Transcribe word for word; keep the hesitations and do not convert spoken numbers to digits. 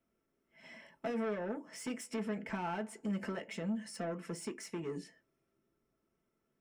Overall, six different cards in the collection sold for six figures.